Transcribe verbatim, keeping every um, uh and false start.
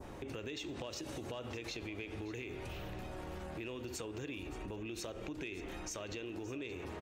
प्रदेश उपाध्यक्ष विवेक बोढे, विनोद चौधरी, बबलू सातपुते, साजन गोहने,